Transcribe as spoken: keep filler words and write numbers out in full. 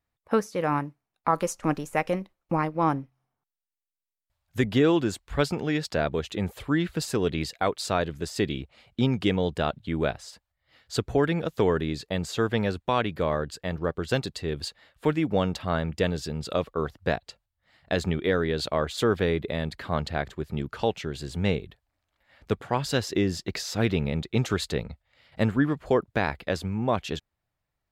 Posted on August twenty-second, Y one. The Guild is presently established in three facilities outside of the city in Gimel dot U S, supporting authorities and serving as bodyguards and representatives for the one-time denizens of Earth Bet, as new areas are surveyed and contact with new cultures is made. The process is exciting and interesting, and we report back as much as